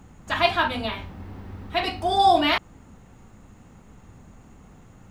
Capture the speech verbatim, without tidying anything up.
จะให้ทำยังไงให้ไปกู้ไหม